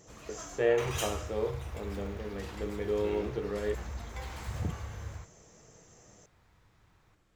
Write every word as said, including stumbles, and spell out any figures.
the sand castle on the in like the middle to the right.